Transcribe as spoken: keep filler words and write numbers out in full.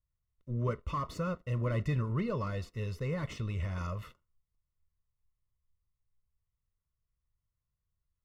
what pops up, and what I didn't realize is they actually have